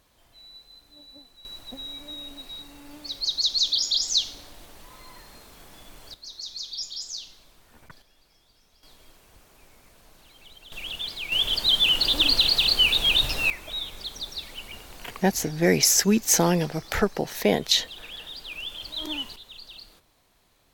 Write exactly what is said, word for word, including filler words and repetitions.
That's a very sweet song of a purple finch.